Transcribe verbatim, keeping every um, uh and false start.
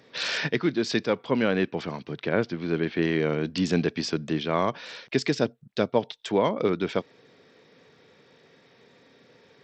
Écoute, c'est ta première année pour faire un podcast. Vous avez fait euh, dizaines d'épisodes déjà. Qu'est-ce que ça t'apporte, toi, euh, de faire